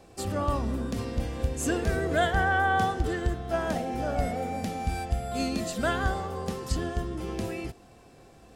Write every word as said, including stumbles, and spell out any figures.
Strong, surrounded by love, each mountain